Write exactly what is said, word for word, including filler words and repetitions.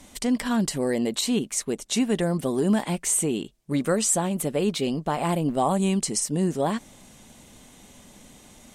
and contour in the cheeks with Juvederm Voluma X C. Reverse signs of aging by adding volume to smooth laugh.